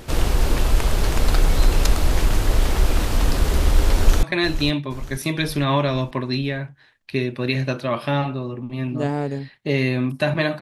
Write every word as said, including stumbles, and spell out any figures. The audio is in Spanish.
Más que nada el tiempo, porque siempre es una hora o dos por día que podrías estar trabajando, durmiendo. Claro. Eh, estás menos